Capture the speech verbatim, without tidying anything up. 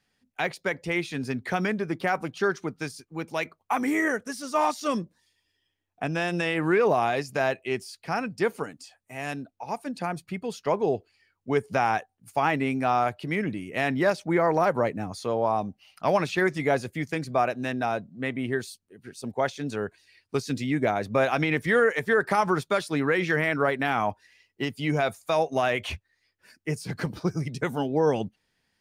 expectations and come into the Catholic Church with this, with like, I'm here, this is awesome. And then they realize that it's kind of different. And oftentimes people struggle with that, finding uh, community. And yes, we are live right now. So um, I want to share with you guys a few things about it. And then uh, maybe here's, here's some questions or listen to you guys. But I mean, if you're, if you're a convert, especially, raise your hand right now if you have felt like it's a completely different world.